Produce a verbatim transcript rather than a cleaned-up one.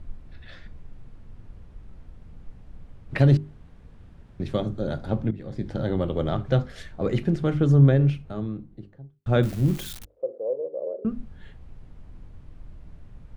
Kann ich Ich war, habe nämlich auch die Tage mal darüber nachgedacht. Aber ich bin zum Beispiel so ein Mensch, ähm, ich kann total gut von zu Hause aus arbeiten.